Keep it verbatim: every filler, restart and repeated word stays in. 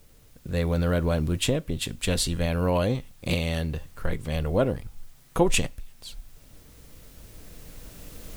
They win the Red, White, and Blue Championship. Jesse Van Roy and Craig Van Der Wettering, co-champions.